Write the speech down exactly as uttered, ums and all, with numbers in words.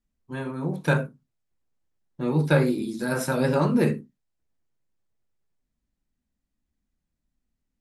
Me, me gusta, me gusta y, y ya sabes dónde.